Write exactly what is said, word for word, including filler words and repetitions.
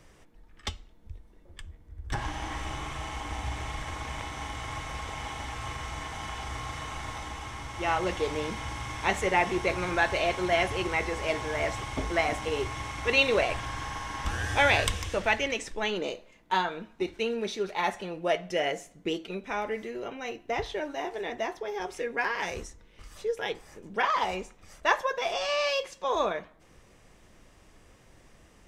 Y'all look at me. I said I'd be back and I'm about to add the last egg and I just added the last last egg. But anyway, all right, so if I didn't explain it, um, the thing when she was asking what does baking powder do, I'm like, that's your leavener. That's what helps it rise. She's like, rise? That's what the egg's for.